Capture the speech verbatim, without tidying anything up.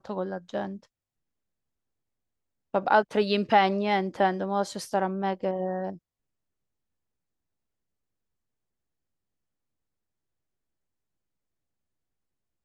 con la gente. Vabbè, altri gli impegni, eh, intendo, ma lascia stare a me che...